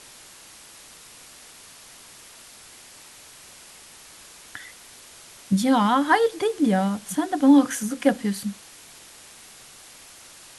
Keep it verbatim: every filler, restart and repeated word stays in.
Ya hayır değil ya. Sen de bana haksızlık yapıyorsun.